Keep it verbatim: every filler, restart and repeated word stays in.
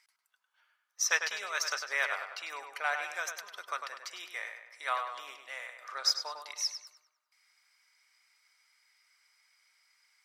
Se tio estas vera, tio klarigas tute kontentige, kial li ne respondis.